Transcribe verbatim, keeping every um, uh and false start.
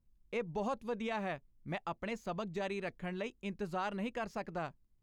ਇਹ ਬਹੁਤ ਵਧੀਆ ਹੈ! ਮੈਂ ਆਪਣੇ ਸਬਕ ਜਾਰੀ ਰੱਖਣ ਲਈ ਇੰਤਜ਼ਾਰ ਨਹੀਂ ਕਰ ਸਕਦਾ।